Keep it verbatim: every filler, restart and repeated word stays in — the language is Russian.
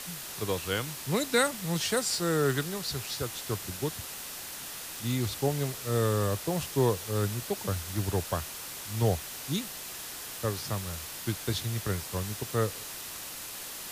Продолжаем. Ну и да, ну сейчас э, вернемся в шестьдесят четвёртый год и вспомним э, о том, что э, не только Европа, но и та же самая, точнее неправильно сказал, не только